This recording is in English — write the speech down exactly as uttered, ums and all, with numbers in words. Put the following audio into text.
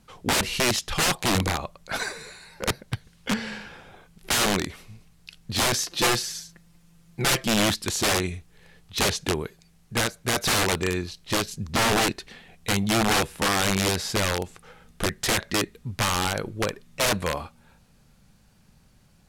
what he's talking about. Family, just, just, Nike used to say, just do it. That's, that's all it is. Just do it, and you will find yourself protected by whatever